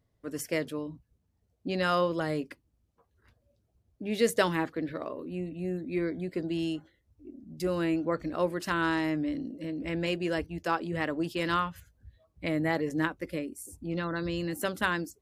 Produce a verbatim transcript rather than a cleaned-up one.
for the schedule. You know, like, you just don't have control. You you you're you can be doing working overtime and, and and maybe like you thought you had a weekend off, and that is not the case. You know what I mean? And sometimes